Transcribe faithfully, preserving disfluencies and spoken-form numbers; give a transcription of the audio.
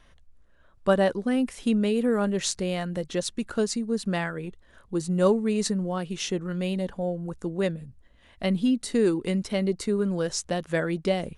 But at length he made her understand that just because he was married was no reason why he should remain at home with the women, and he too intended to enlist that very day.